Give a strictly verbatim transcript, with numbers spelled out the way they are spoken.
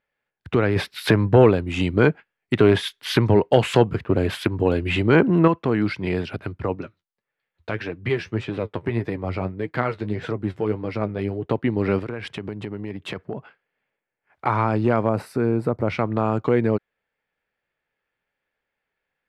która jest symbolem zimy i to jest symbol osoby, która jest symbolem zimy, no to już nie jest żaden problem. Także bierzmy się za topienie tej marzanny. Każdy niech zrobi swoją marzannę i ją utopi. Może wreszcie będziemy mieli ciepło. A ja was zapraszam na kolejne odcinki.